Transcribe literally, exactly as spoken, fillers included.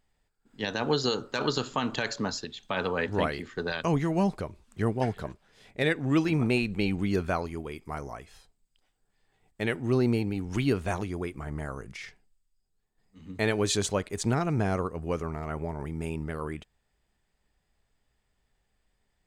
Yeah, that was a that was a fun text message, by the way. Thank right. you for that. Oh, you're welcome. You're welcome. And it really made me reevaluate my life. And it really made me reevaluate my marriage. Mm-hmm. And it was just like, it's not a matter of whether or not I want to remain married.